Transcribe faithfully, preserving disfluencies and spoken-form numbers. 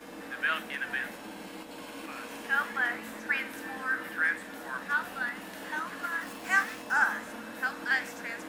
Develop innocence. Help us. Transform. Transform. Help us. Help us. Help us. Help us transform.